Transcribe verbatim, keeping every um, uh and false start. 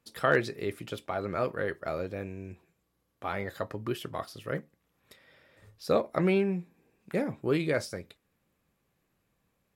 cards if you just buy them outright rather than buying a couple booster boxes, right? So, I mean, yeah, what do you guys think?